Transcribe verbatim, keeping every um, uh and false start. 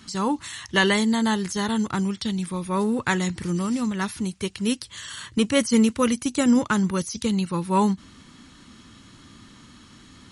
Zao lalaina nalzara no anolotra ny vaovao Alain Bruno ny eo amin'ny lafiny teknika, ny pejy ny politika no anomboantsika ny vaovao.